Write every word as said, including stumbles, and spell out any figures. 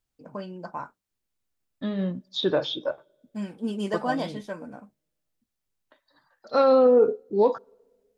婚姻的话。嗯，是的，是的。嗯，你你的观点是什么呢？呃，我